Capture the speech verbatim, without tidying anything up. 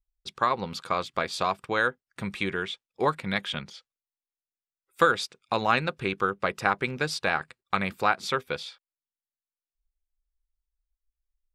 problems caused by software, computers, or connections. First, align the paper by tapping the stack on a flat surface.